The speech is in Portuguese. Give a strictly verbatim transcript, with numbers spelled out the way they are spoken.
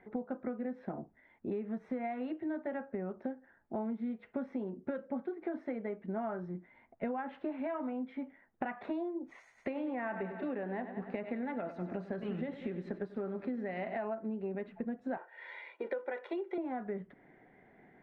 pouca progressão. E aí você é hipnoterapeuta, onde, tipo assim, por, por tudo que eu sei da hipnose, eu acho que é realmente para quem tem a abertura, né? Porque é aquele negócio, é um processo Sim. sugestivo. Se a pessoa não quiser, ela, ninguém vai te hipnotizar. Então, para quem tem a abertura,